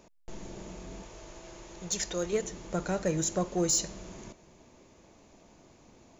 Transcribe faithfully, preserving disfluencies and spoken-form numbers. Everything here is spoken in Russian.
иди в туалет покакай и успокойся